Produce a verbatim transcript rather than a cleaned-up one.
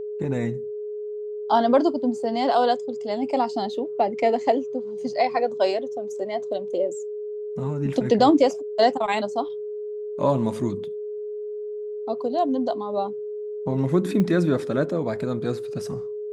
كده يعني. انا برضو كنت مستنيه الاول ادخل كلينيكال عشان اشوف، بعد كده دخلت ومفيش اي حاجه اتغيرت، فمستنيه ادخل امتياز. اه دي انتوا بتبداوا الفكرة. امتياز كنتوا ثلاثه معانا صح؟ اه المفروض. اه كلنا بنبدا مع بعض. هو المفروض في امتياز بيبقى في ثلاثة وبعد كده امتياز في تسعة.